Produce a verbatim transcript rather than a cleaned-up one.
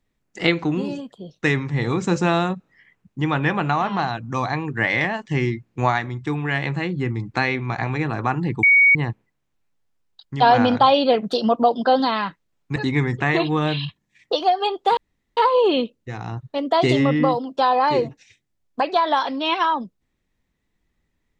Em cũng Ghê thiệt. tìm hiểu sơ sơ, nhưng mà nếu mà nói À, mà đồ ăn rẻ thì ngoài miền Trung ra em thấy về miền Tây mà ăn mấy cái loại bánh thì cũng nha. Nhưng trời, miền mà Tây rồi chị một bụng cưng à. nếu chị người miền Tây em quên. Chị người miền Tây. Dạ. Miền Tây chị chị một bụng, trời chị ơi. Bánh da lợn nghe không?